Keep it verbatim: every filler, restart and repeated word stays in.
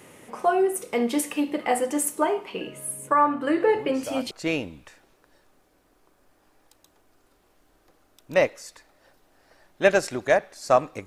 closed and just keep it as a display piece. From Bluebird Vintage. Chained. Next, let us look at some examples.